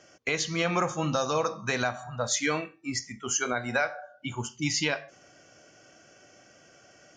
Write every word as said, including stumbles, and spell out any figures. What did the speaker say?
Es miembro fundador de la Fundación Institucionalidad y Justicia.